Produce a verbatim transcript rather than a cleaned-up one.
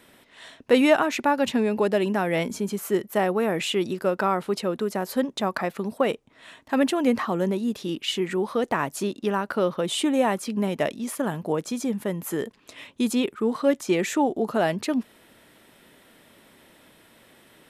北约二十八个成员国的领导人星期四在威尔士一个高尔夫球度假村召开峰会，他们重点讨论的议题是如何打击伊拉克和叙利亚境内的伊斯兰国激进分子，以及如何结束乌克兰政府